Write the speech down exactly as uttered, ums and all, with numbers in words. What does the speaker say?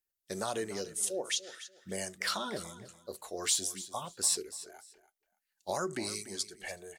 and not any other force. Mankind, of course, is the opposite of that. Our being is dependent